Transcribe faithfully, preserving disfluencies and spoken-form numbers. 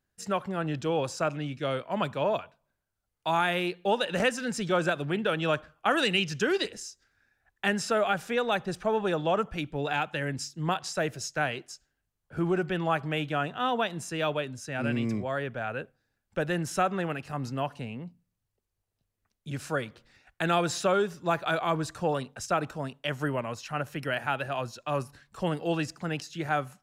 it's knocking on your door, suddenly you go, oh my God, I, all the, the hesitancy goes out the window and you're like, I really need to do this. And so I feel like there's probably a lot of people out there in much safer states who would have been like me going, oh, I'll wait and see, I'll wait and see. I don't mm. need to worry about it. But then suddenly when it comes knocking, you freak. And I was so like, I, I was calling, I started calling everyone. I was trying to figure out how the hell I was, I was calling all these clinics. Do you have